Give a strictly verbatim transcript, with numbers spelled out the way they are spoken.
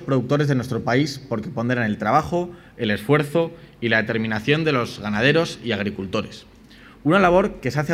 productores de nuestro país porque ponderan el trabajo, el esfuerzo y la determinación de los ganaderos y agricultores. Una labor que se hace